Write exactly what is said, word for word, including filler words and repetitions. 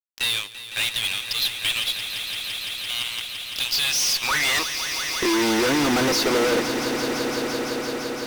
treinta minutos menos. Entonces, muy bien. Y yo a mi mamá le suelo ver